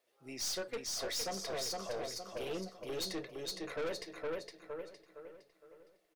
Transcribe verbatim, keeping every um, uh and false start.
These circuits are sometimes called gain, boosted, boosted, current, current, current, current.